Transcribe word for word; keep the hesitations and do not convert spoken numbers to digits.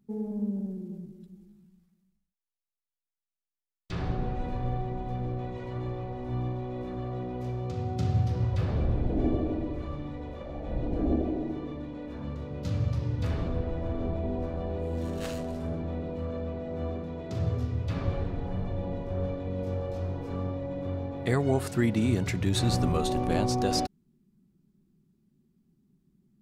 Airwolf three D introduces the most advanced desktop